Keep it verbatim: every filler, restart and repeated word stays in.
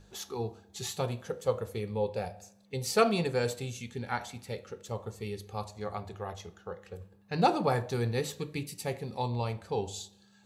school to study cryptography in more depth. In some universities, you can actually take cryptography as part of your undergraduate curriculum. Another way of doing this would be to take an online course.